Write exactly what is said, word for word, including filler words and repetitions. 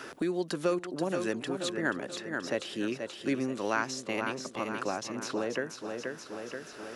We will devote one of them to experiment, said he, leaving the last standing upon the glass insulator.